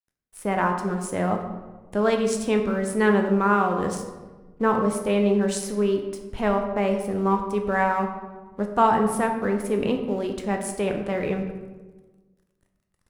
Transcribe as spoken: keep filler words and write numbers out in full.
said I to myself. The lady's temper is none of the mildest, notwithstanding her sweet, pale face and lofty brow, where thought and suffering seem equally to have stamped their imprint.